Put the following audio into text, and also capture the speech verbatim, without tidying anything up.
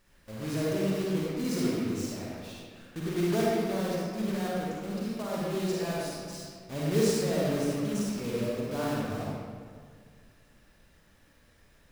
His identity may easily be established. He could be recognized even after twenty-five years' absence, and this man was the instigator of the dynamite.